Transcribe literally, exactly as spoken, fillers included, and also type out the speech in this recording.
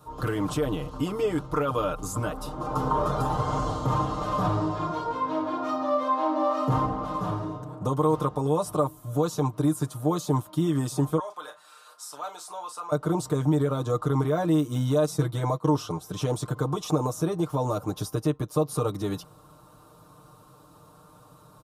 Крымчане имеют право знать. Доброе утро, полуостров. восемь тридцать восемь в Киеве и Симферополе. С вами снова самое крымское в мире радио Крым Реалии и я, Сергей Макрушин. Встречаемся, как обычно, на средних волнах на частоте пятьсот сорок девять.